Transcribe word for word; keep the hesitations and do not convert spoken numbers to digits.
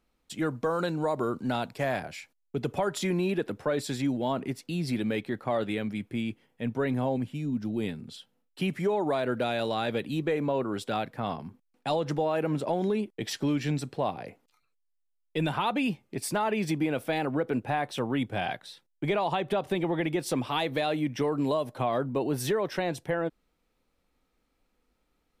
You're burning rubber, not cash. With the parts you need at the prices you want, it's easy to make your car the M V P and bring home huge wins. Keep your ride or die alive at ebay motors dot com. Eligible items only, exclusions apply. In the hobby, it's not easy being a fan of ripping packs or repacks. We get all hyped up thinking we're going to get some high-value Jordan Love card, but with zero transparency